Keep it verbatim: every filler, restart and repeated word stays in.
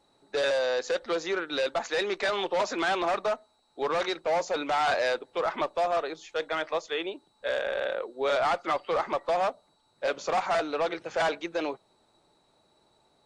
ده سياده وزير البحث العلمي كان متواصل معايا النهارده، والراجل تواصل مع دكتور احمد طه رئيس شفاء جامعه القصر العيني، وقعدت مع دكتور احمد طه. بصراحه الراجل تفاعل جدا